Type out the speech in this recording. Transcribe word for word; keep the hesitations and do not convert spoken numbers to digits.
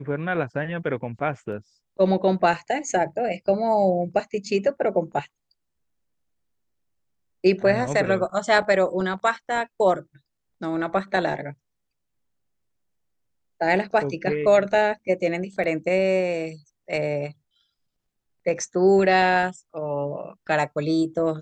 Si fuera una lasaña, pero con pastas. Como con pasta, exacto. Es como un pastichito, pero con pasta. Y Ah, puedes no, hacerlo, pero co- o sea, pero una pasta corta, no una pasta larga. ¿Sabes? Las ok. pasticas cortas que tienen diferentes eh, texturas o caracolitos,